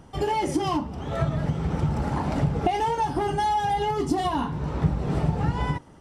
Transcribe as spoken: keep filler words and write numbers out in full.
Preso en una jornada de lucha.